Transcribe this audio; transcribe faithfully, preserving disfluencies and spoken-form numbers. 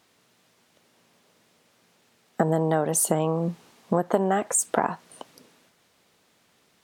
And then noticing with the next breath